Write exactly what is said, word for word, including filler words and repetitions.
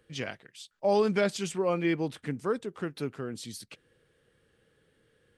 jackers. All investors were unable to convert their cryptocurrencies to